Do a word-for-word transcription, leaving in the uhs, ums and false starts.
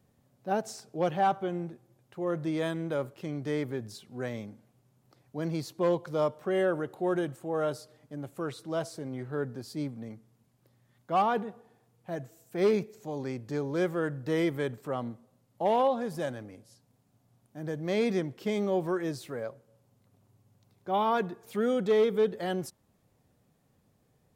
That's what happened toward the end of King David's reign. When he spoke the prayer recorded for us in the first lesson you heard this evening, God had faithfully delivered David from all his enemies and had made him king over Israel. God, through David and